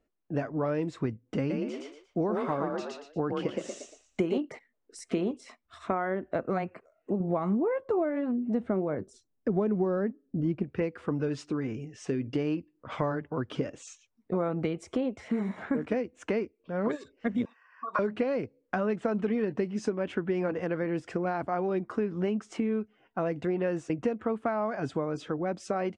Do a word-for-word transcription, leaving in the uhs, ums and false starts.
that rhymes with date or heart or kiss. Date, skate, heart, uh, like one word or different words? One word you can pick from those three. So date, heart, or kiss. Well, date, skate. Okay, skate. All right. Okay, Alexandrina, thank you so much for being on Innovators Collab. I will include links to Alexandrina's LinkedIn profile as well as her website